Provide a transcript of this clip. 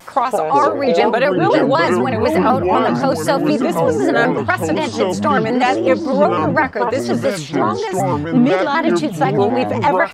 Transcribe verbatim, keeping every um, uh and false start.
across our region, but it really was when it was out on the coast. Sophie, this was an unprecedented storm in that it broke a record. This is the strongest mid-latitude cyclone we've ever had.